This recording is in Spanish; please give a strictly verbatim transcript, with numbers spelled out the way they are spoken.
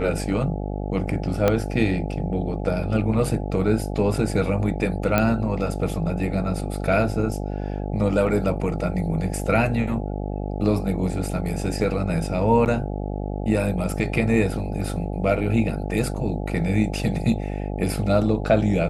operación, porque tú sabes que, que en Bogotá, en algunos sectores, todo se cierra muy temprano, las personas llegan a sus casas, no le abren la puerta a ningún extraño, los negocios también se cierran a esa hora, y además que Kennedy es un, es un barrio gigantesco, Kennedy tiene, es una localidad